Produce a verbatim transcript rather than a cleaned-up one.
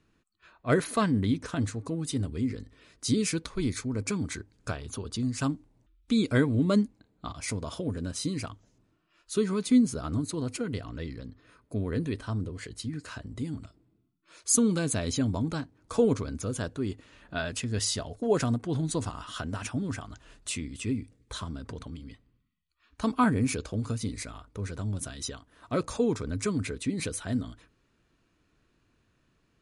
而范蠡看出勾践的为人，及时退出了政治，改做经商，避而无闷啊，受到后人的欣赏。所以说君子啊能做到这两类人，古人对他们都是给予肯定了。宋代宰相王旦、寇准则在对呃这个小过上的不同做法，很大程度上呢取决于他们不同命运。他们二人是同科进士啊，都是当过宰相，而寇准的政治军事才能